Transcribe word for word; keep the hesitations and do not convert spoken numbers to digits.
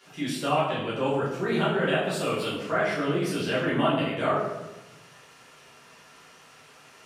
Hugh Stockton with over three hundred episodes and fresh releases every Monday, Dark.